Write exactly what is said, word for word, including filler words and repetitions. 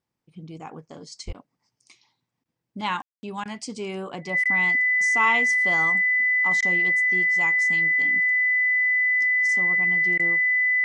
You can do that with those too. Now, if you wanted to do a different size fill, I'll show you it's the exact same thing. So we're going to do